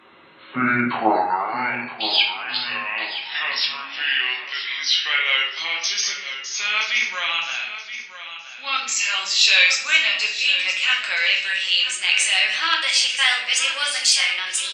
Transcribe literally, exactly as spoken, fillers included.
Once Health Show's winner Deepika Kakkar Ibrahim's Nexo heard that she felt that it wasn't shown on T V.